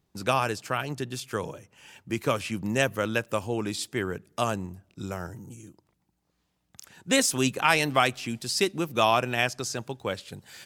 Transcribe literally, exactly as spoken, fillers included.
God is trying to destroy because you've never let the Holy Spirit unlearn you. This week, I invite you to sit with God and ask a simple question.